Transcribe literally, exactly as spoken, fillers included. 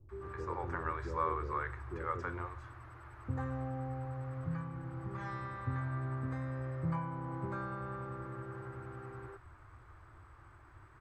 Is the whole thing really slow? Is like two outside notes?